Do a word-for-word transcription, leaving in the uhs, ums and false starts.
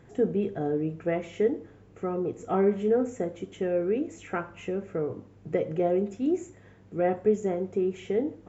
to be a regression from its original statutory structure from that guarantees representation